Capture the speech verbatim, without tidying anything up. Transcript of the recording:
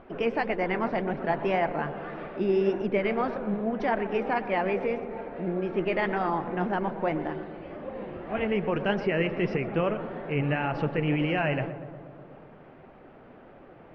Riqueza que tenemos en nuestra tierra y, y tenemos mucha riqueza que a veces ni siquiera no, nos damos cuenta. ¿Cuál es la importancia de este sector en la sostenibilidad de la